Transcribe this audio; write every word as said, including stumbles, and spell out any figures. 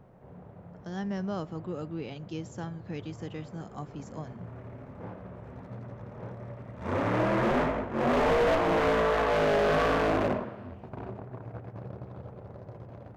Another member of her group agreed and gave some creative suggestions of his own.